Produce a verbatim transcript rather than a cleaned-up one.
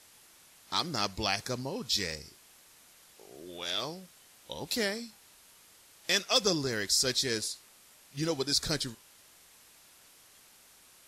I'm not Black Emoji. Well, okay. And other lyrics such as, you know what this country